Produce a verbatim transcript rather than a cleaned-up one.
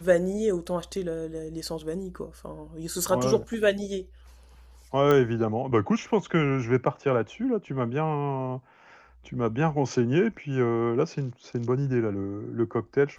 vanillé, autant acheter la- la- l'essence vanille, quoi. Enfin, et ce sera toujours Ouais, plus vanillé. ouais, évidemment. Bah écoute, je pense que je vais partir là-dessus. Là, tu m'as bien, tu m'as bien renseigné. Puis euh, là, c'est une, c'est une bonne idée là, le, le cocktail. Je